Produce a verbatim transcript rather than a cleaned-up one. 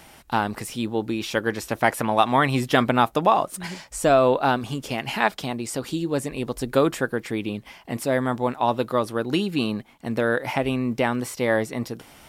um, because he will be, sugar just affects him a lot more, and he's jumping off the walls. Mm-hmm. So um, he can't have candy, so he wasn't able to go trick-or-treating. And so I remember when all the girls were leaving, and they're heading down the stairs into the